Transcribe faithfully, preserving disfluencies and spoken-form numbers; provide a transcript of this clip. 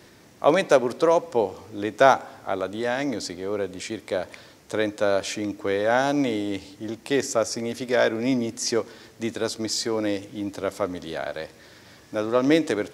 Aumenta purtroppo l'età alla diagnosi, che ora è di circa trentacinque anni, il che sta a significare un inizio di trasmissione intrafamiliare. Naturalmente per